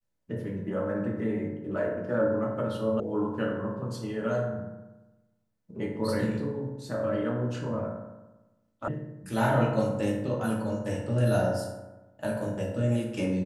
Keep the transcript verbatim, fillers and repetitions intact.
Definitivamente que, que la ética de algunas personas o lo que algunos consideran eh, Sí, correcto se arraiga mucho a, a- claro, al contexto, al contexto de las, al contexto en el que